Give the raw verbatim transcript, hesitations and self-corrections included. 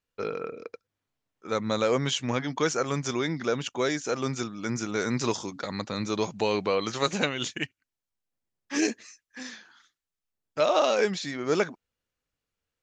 آآ لمّا لقاه مش مهاجم كويس قال له انزل wing، لقاه مش كويس قال له انزل انزل انزل اخرج عامةً، انزل روح بار بقى والّا شوف هتعمل إيه. آه، امشي بيقول لك